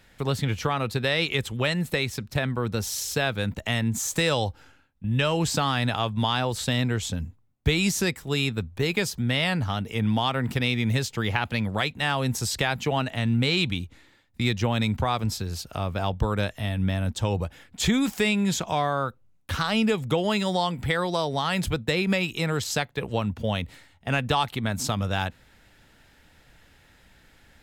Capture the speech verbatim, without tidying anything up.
For listening to Toronto Today, it's Wednesday, September the seventh, and still no sign of Miles Sanderson. Basically, the biggest manhunt in modern Canadian history happening right now in Saskatchewan and maybe the adjoining provinces of Alberta and Manitoba. Two things are kind of going along parallel lines, but they may intersect at one point, and I document some of that.